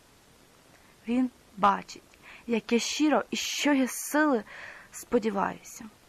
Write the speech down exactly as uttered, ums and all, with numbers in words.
Він бачить, як я щиро і що є сили сподіваюся.